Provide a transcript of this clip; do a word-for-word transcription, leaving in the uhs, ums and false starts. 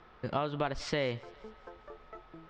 I was about to say.